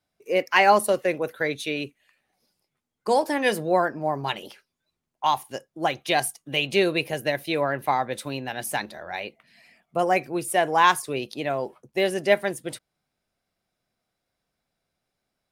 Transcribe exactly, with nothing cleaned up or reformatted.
it. I also think with Krejci, goaltenders warrant more money off the, like just they do because they're fewer and far between than a center, right? But like we said last week, you know, there's a difference between